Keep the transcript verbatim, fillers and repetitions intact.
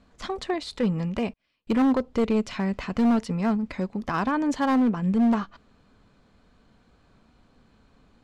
상처일 수도 있는데 이런 것들이 잘 다듬어지면 결국 나라는 사람을 만든다.